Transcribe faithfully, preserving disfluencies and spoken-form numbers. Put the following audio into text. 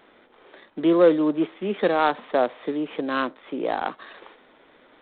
Bilo je ljudi svih rasa, svih nacija,